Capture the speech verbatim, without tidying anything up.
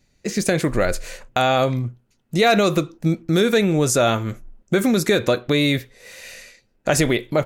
existential dread. Um, yeah, no, the m- moving was um, moving was good. Like we've, I think we